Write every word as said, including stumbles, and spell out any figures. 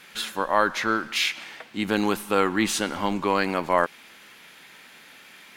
for our church, even with the recent homegoing of our